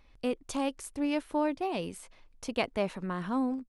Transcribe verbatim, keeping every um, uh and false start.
It takes three or four days to get there from my home.